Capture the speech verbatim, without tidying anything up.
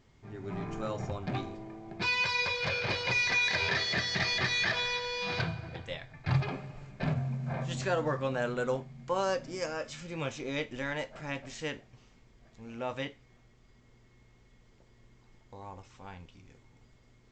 Yeah, we'll do twelfth on B. Right there. Just gotta work on that a little. But yeah, that's pretty much it. Learn it, practice it, love it, or I'll find you.